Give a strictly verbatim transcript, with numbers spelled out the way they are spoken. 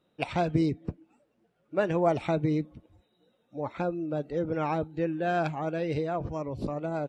الحبيب. من هو الحبيب؟ محمد ابن عبد الله عليه أفضل الصلاة